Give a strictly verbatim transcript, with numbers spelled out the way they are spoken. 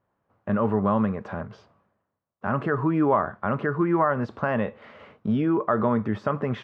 and overwhelming at times. I don't care who you are. I don't care who you are on this planet. You are going through something